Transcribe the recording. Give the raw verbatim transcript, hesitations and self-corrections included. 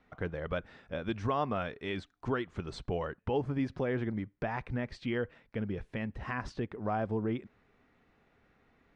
there, but uh, the drama is great for the sport. Both of these players are going to be back next year. Going to be a fantastic rivalry.